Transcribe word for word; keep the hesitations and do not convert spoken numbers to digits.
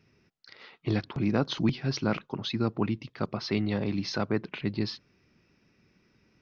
En la actualidad su hija es la reconocida política paceña Elizabeth Reyes Llano.